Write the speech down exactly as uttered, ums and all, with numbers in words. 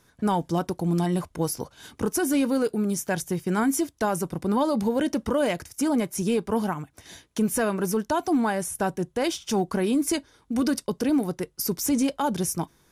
на оплату комунальних послуг. Про це заявили у Міністерстві фінансів та запропонували обговорити проект втілення цієї програми. Кінцевим результатом має стати те, що українці будуть отримувати субсидії адресно.